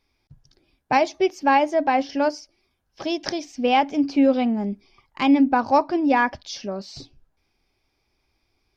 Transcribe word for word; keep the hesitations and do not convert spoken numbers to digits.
Beispielsweise bei Schloss Friedrichswerth in Thüringen, einem barocken Jagdschloss.